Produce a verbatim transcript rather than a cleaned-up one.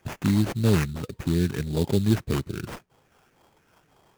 These names appeared in local newspapers.